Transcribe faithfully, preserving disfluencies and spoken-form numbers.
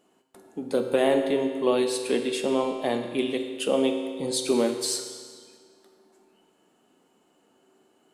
The band employs traditional and electronic instruments.